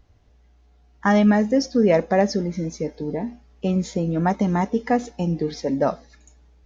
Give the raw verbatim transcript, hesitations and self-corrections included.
Además de estudiar para su licenciatura, enseñó matemáticas en Düsseldorf.